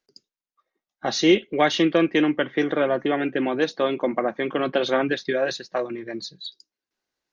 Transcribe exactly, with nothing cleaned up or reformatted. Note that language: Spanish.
Así, Washington tiene un perfil relativamente modesto en comparación con otras grandes ciudades estadounidenses.